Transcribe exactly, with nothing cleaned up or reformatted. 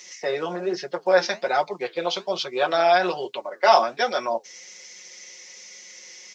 dieciséis, dos mil diecisiete fue desesperada porque es que no se conseguía nada en los automercados, ¿entiendes? No.